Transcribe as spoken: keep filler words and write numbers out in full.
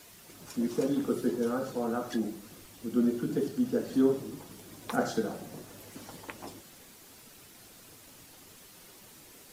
Les services du Conseil général seront là pour vous donner toute explication à cela.